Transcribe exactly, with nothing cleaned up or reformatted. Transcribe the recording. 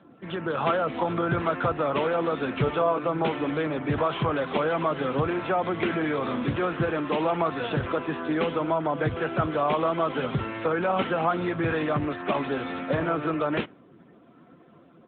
Gibi hayat son bölüme kadar oyaladı. Kötü adam oldum, beni bir başrole koyamadı. Rol icabı gülüyorum, bir gözlerim dolamadı. Şefkat istiyordum ama beklesem de ağlamadım. Söyle hadi hangi biri yalnız kaldı? En azından